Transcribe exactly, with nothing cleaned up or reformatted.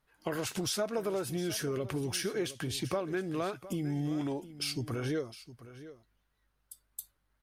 El responsable de la disminució de la producció és principalment la immunosupressió.